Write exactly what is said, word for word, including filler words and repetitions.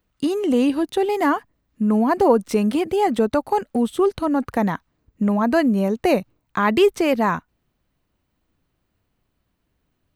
ᱤᱧ ᱞᱟᱹᱭ ᱦᱚᱪᱚ ᱞᱮᱱᱟ ᱱᱚᱶᱟ ᱫᱚ ᱡᱮᱜᱮᱫ ᱨᱮᱭᱟᱜ ᱡᱚᱛᱚᱠᱷᱚᱱ ᱩᱥᱩᱞ ᱛᱷᱚᱱᱚᱛ ᱠᱟᱱᱟ ᱾ ᱱᱚᱶᱟ ᱫᱚ ᱧᱮᱞᱛᱮ ᱟᱹᱰᱤ ᱪᱮᱦᱨᱟ !